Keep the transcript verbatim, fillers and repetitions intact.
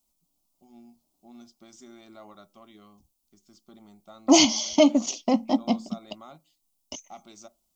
un, una especie de laboratorio que está experimentando, a ver si todo sale mal, a pesar